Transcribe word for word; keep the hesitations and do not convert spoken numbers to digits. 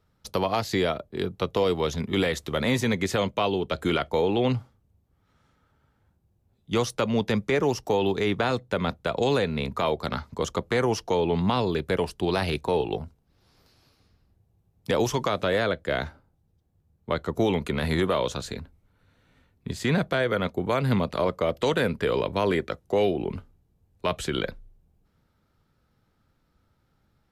asia, jota toivoisin yleistyvän. Ensinnäkin se on paluuta kyläkouluun, josta muuten peruskoulu ei välttämättä ole niin kaukana, koska peruskoulun malli perustuu lähikouluun. Ja uskokaa tai älkää, vaikka kuulunkin näihin hyväosasiin, niin sinä päivänä, kun vanhemmat alkaa todenteolla valita koulun lapsilleen,